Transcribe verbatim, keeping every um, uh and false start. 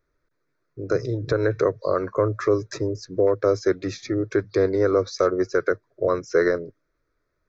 The Internet of Uncontrolled Things brought us a distributed denial of service attack once again.